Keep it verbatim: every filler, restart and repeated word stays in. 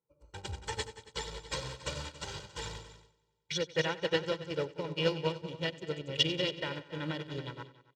Getterate per occhi da un po' Bosnia i Hercegovine žive danas su na marginama.